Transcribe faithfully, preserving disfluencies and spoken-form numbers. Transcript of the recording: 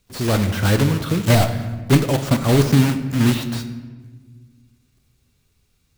sozusagen Entscheidungen trifft ja. und auch von außen nicht